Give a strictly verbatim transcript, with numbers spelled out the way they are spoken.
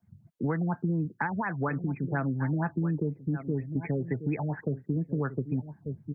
we're not being, I had one teacher tell me, we're not being good teachers because if we ask our students to work with you,